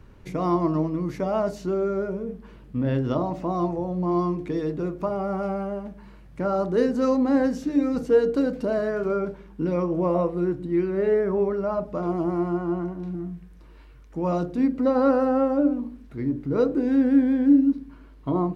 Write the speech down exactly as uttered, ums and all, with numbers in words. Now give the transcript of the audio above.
Champs, on nous chasse, mes enfants vont manquer de pain, car désormais sur cette terre, le roi veut tirer au lapin. Quoi tu pleures, triple buse, en